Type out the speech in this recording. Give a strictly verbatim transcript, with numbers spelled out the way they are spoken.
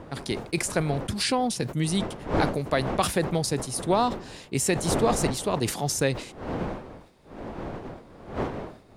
qui est extrêmement touchant. Cette musique accompagne parfaitement cette histoire. Et cette histoire, c'est l'histoire des Français.